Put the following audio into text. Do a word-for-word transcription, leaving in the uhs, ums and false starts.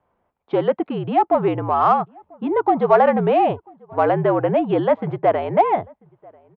செல்லத்துக்கு இடியாப்பம் வேணுமா? இன்னும் கொஞ்சம் வளரணுமே. வளர்ந்த உடனே எல்லாம் செஞ்சு தரேன் என்ன?